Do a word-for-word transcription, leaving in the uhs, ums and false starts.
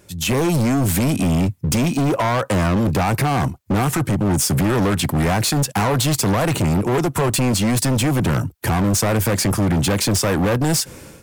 J U V E D E R M dot com. Not for people with severe allergic reactions, allergies to lidocaine, or the proteins used in Juvederm. Common side effects include injection site redness,